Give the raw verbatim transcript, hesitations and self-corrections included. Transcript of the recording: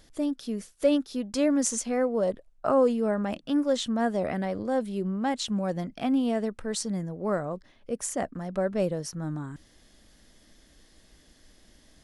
Thank you, thank you, dear Missus Harewood. Oh, you are my English mother, and I love you much more than any other person in the world, except my Barbados mamma.